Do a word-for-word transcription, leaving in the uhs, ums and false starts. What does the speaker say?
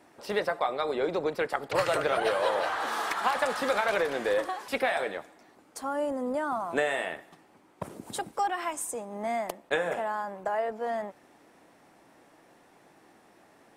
집에 자꾸 안 가고 여의도 근처를 자꾸 돌아다니더라고요. 한참 집에 가라 그랬는데. 치카양은요? 저희는요. 네. 축구를 할 수 있는 네. 그런 넓은